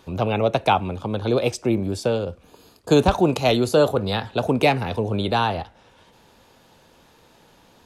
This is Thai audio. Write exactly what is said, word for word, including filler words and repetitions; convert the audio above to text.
ผมทำงานนวัตกรรมมันมันเขาเรียกว่า extreme user คือถ้าคุณแคร์ user คนนี้แล้วคุณแก้ปัญหาคนคนนี้ได้อะ